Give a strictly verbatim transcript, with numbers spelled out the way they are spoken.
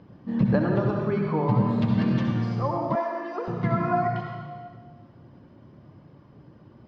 Then another pre-chorus. So when you feel like